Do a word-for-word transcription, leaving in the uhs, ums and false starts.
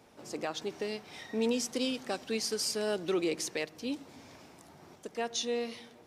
сегашните министри, както и с други експерти. Така че